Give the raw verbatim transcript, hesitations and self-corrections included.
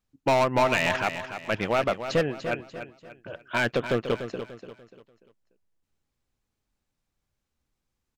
มอมอไหนครับหมายถึงว่าแบบเช่นอ่าจบจบจบ